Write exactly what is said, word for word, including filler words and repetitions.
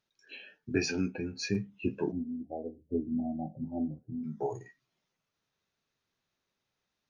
Byzantinci ji používali zejména v námořním boji.